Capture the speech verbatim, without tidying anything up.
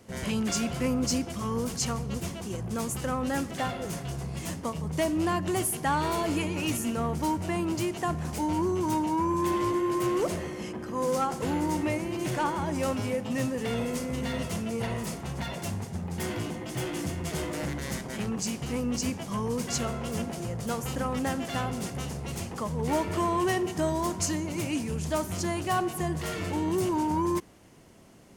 Pędzi, pędzi pociąg w jedną stronę w dal, potem nagle staje i znowu pędzi tam. Uuu, koła umykają w jednym rytmie. Pędzi, pędzi pociąg w jedną stronę tam, koło kołem toczy, już dostrzegam cel. Uuu.